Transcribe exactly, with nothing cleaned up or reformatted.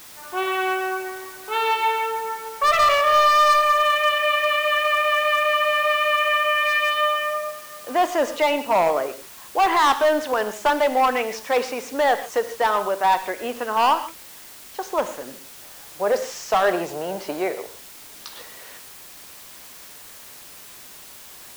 This is Jane Pauley. What happens when Sunday morning's Tracy Smith sits down with actor Ethan Hawke? Just listen. What does Sardi's mean to you?